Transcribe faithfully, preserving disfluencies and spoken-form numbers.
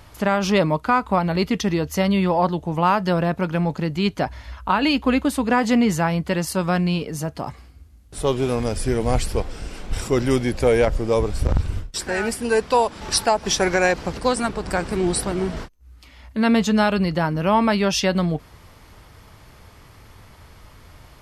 Istražujemo kako analitičari ocenjuju odluku vlade o reprogramu kredita, ali i koliko su građani zainteresovani za to. S obzirom na siromaštvo kod ljudi, to je jako dobra stvar. Šta je, mislim da je to štap i šargarepa. Ko zna pod kakvim uslovima. Na Međunarodni dan Roma još jednom u